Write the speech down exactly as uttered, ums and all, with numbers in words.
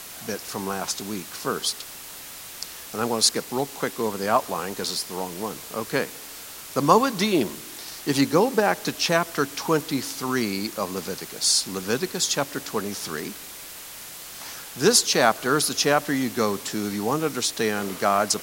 bit from last week first. And I'm going to skip real quick over the outline because it's the wrong one. Okay. The Moedim. If you go back to chapter twenty-three of Leviticus, Leviticus chapter twenty-three, this chapter is the chapter you go to if you want to understand God's